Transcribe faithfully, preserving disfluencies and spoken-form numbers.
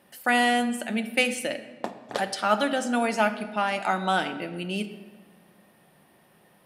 friends. I mean, face it, a toddler doesn't always occupy our mind, and we need